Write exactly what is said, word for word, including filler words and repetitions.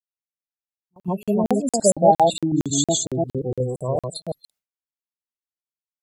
I can always go back and check your thoughts.